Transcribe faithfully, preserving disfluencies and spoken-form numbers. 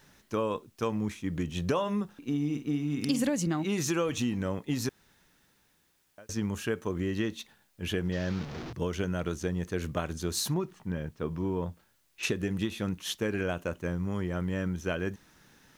to, to musi być dom i... I, I z rodziną. I z rodziną. I z... Muszę powiedzieć, że miałem Boże Narodzenie też bardzo smutne. To było siedemdziesiąt cztery lata temu. Ja miałem zaledwie